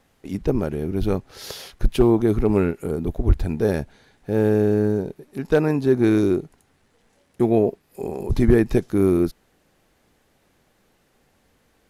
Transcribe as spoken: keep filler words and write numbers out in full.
있단 말이에요. 그래서 그쪽의 흐름을 어, 놓고 볼 텐데 에, 일단은 이제 그 요거 어, 디비아이텍 그